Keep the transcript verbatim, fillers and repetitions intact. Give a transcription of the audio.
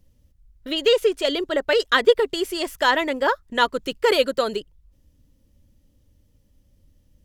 విదేశీ చెల్లింపులపై అధిక టిసిఎస్ కారణంగా నాకు తిక్క రేగుతోంది.